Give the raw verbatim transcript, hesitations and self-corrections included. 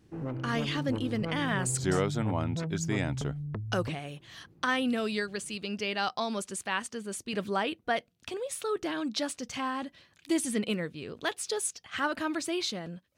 I haven't even asked. Zeros and ones is the answer. Okay, I know you're receiving data almost as fast as the speed of light, but can we slow down just a tad? This is an interview. Let's just have a conversation.